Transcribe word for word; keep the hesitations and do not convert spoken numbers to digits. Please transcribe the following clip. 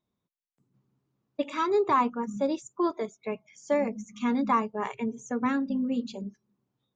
The Canandaigua City School District serves Canandaigua and the surrounding region.